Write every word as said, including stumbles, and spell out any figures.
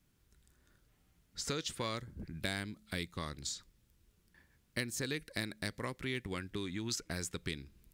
Search for dam icons and select an appropriate one to use as the pin.